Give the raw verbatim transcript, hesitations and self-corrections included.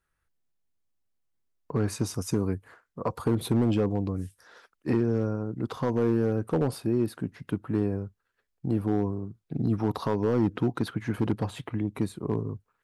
Ouais, c'est ça, c'est vrai. Après une semaine, j'ai abandonné. Et euh, le travail, euh, comment c'est? Est-ce que tu te plais euh, niveau euh, niveau travail et tout? Qu'est-ce que tu fais de particulier? Qu'est-ce- euh,